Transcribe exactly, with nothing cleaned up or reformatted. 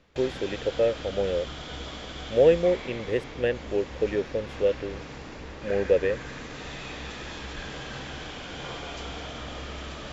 চলি থকাৰ সময়ত মই মোৰ ইনভেষ্টমেণ্ট পৰ্টফলিঅ'খন চোৱাটো মোৰ বাবে